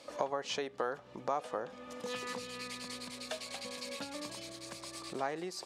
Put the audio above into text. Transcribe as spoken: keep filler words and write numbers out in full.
of our shaper buffer, lightly